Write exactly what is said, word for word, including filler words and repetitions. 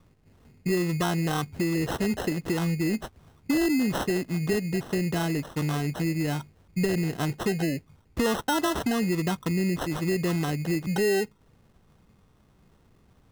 Yoruba na pluricentric language wey mean say e get different dialects for Nigeria, Benin and Togo, plus other small Yoruba communities wey don migrate go